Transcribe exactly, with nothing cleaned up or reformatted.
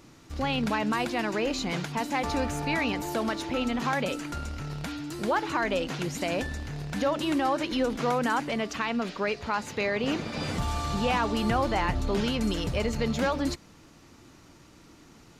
Explain why my generation has had to experience so much pain and heartache. What heartache, you say? Don't you know that you have grown up in a time of great prosperity? Yeah, we know that. Believe me, it has been drilled into